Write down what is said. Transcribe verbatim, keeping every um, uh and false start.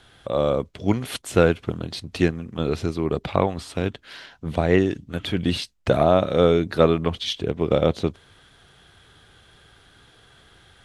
äh, Brunftzeit, bei manchen Tieren nennt man das ja so, oder Paarungszeit, weil natürlich da äh, gerade noch die Sterberate